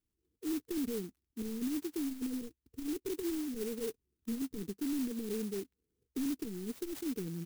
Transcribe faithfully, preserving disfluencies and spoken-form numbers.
ഉൾക്കൊണ്ടും manage ചെയ്യാനുള്ള ഫലപ്രദമായ വഴികൾ ഞാൻ പഠിക്കുന്നുണ്ടെന്ന് അറിയുമ്പോൾ എനിക്ക് ആശ്വാസം തോന്നും.